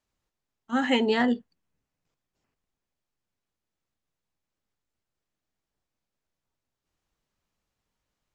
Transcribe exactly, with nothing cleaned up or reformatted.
Ah, genial.